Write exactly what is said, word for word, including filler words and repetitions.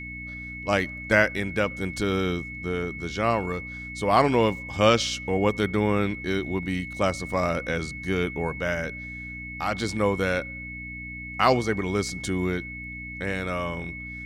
like that in depth into the the genre. So I don't know if Hush or what they're doing it would be classified as good or bad. I just know that I was able to listen to it, and um,